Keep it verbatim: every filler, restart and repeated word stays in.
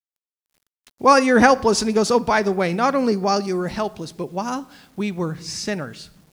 While you're helpless, and he goes, oh, by the way, not only while you were helpless, but while we were sinners.